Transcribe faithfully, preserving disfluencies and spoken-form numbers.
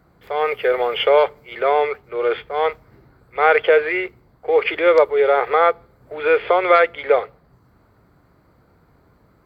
سان، کرمانشاه، ایلام، لرستان، مرکزی، کوهگیلویه و بویراحمد، خوزستان و گیلان.